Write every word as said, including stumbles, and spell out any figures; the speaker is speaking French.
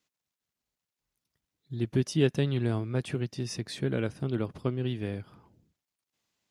Les petits atteignent leur maturité sexuelle à la fin de leur premier hiver.